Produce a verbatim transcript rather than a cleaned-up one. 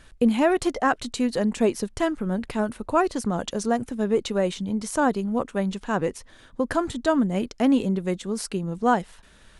Inherited aptitudes and traits of temperament count for quite as much as length of habituation in deciding what range of habits will come to dominate any individual's scheme of life.